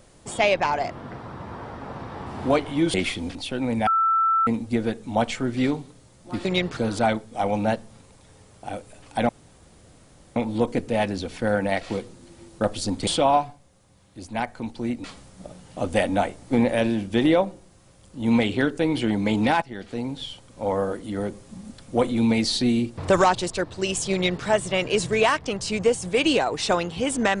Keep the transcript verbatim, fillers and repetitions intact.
say about it. What you certainly not didn't give it much review because I I will not I, I don't I don't look at that as a fair and accurate representation. Saw is not complete of that night. In an edited video, you may hear things or you may not hear things, or you're what you may see. The Rochester Police Union president is reacting to this video showing his members